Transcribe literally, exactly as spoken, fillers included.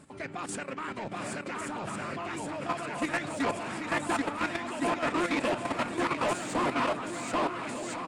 ¿Qué pasa, hermano? Pasa, hermano. Silencio, silencio, silencio, ruido, ruido, zona, zona.